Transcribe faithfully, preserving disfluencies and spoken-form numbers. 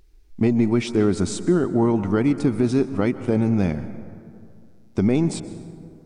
Made me wish there was a spirit world ready to visit right then and there. The main